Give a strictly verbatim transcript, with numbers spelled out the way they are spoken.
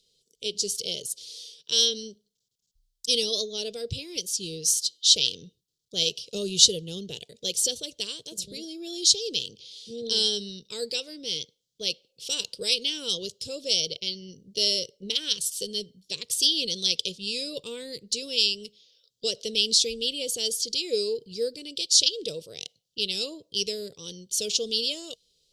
It just is. Um, you know, a lot of our parents used shame. Like, oh, you should have known better. Like, stuff like that, that's mm-hmm. really, really shaming. Mm. Um, our government, like, fuck, right now with COVID and the masks and the vaccine, and, like, if you aren't doing what the mainstream media says to do, you're going to get shamed over it, you know, either on social media